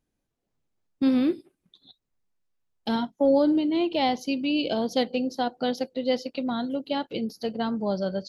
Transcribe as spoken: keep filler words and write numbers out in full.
हम्म। Phone में ना एक ऐसी भी सेटिंग्स आप कर सकते हो, जैसे कि मान लो कि आप इंस्टाग्राम बहुत ज्यादा